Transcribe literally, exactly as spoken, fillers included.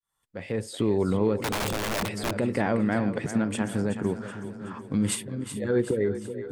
بحسه اللي هو تقيل، بحسه مكلكع قوي معاهم، بحس ان انا مش عارف اذاكره ومش مش قوي كويس.